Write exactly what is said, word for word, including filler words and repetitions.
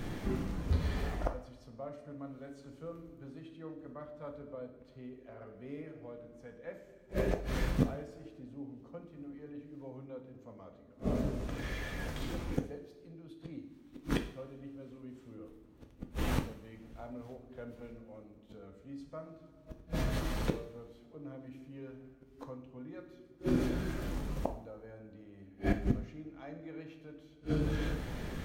Als ich zum Beispiel meine letzte Firmenbesichtigung gemacht hatte bei T R W, heute Z F, weiß ich, die suchen kontinuierlich über hundert Informatiker. Selbst Industrie ist heute nicht mehr so wie früher. Wegen Ärmel hochkrempeln und äh, Fließband. Dort wird unheimlich viel kontrolliert. Und da werden die Maschinen eingerichtet.